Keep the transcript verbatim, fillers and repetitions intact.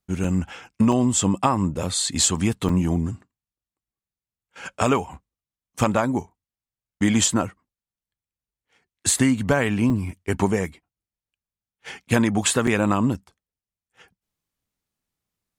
än någon som andas i Sovjetunionen. Hallå, Fandango. Vi lyssnar. Stig Bergling är på väg. Kan ni bokstavera namnet?